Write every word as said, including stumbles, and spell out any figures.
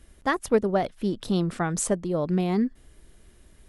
"That's where the wet feet came from," said the old man.